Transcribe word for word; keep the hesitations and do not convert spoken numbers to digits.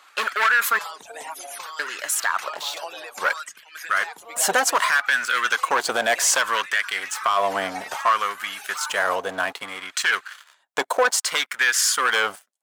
in order for really establish. Right, right. So that's what happens over the course of the next several decades following Harlow v. Fitzgerald in nineteen eighty-two. The courts take this sort of